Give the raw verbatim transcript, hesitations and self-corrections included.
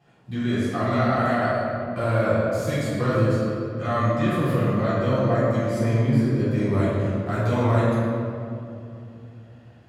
do this. I'm not I got uh six brothers and I'm different from them. I don't like the same music that they like. I don't like